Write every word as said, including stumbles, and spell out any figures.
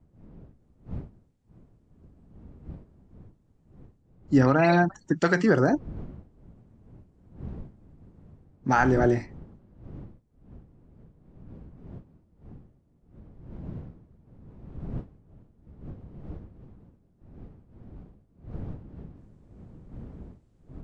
Y ahora te toca a ti, ¿verdad? Vale, vale.